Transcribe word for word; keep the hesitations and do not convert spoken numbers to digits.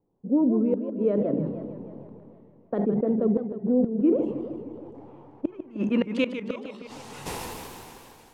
guubu wiyaten tati penta guubu giri ina ketti